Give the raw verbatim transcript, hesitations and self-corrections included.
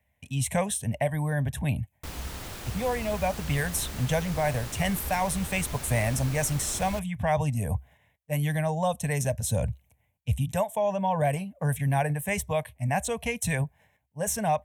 the East Coast, and everywhere in between. If you already know about the Beards, and judging by their ten thousand Facebook fans, I'm guessing some of you probably do, then you're going to love today's episode. If you don't follow them already, or if you're not into Facebook, and that's okay too, listen up